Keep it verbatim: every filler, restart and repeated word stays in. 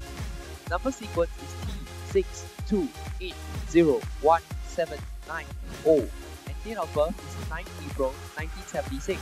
Number sequence is T six two eight zero one seven nine zero and date of birth is ninth April nineteen seventy-six.